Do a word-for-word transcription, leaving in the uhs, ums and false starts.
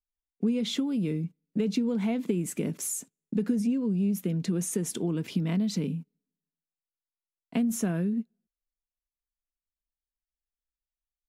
We assure you that you will have these gifts because you will use them to assist all of humanity. And so,